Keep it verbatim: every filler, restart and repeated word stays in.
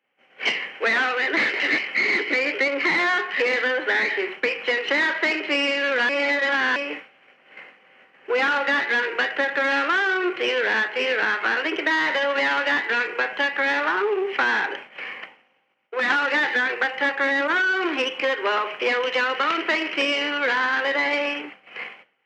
Well, when meeting house, heroes like she's preaching, shouting to you right here alive. We all got drunk but took her along. Tee-ra, tee-ra, fa-linky-di-do. We all got drunk but took her along. Father. We all got drunk but took her along. He could walk the old jawbone thing. Tee-ra-li-day.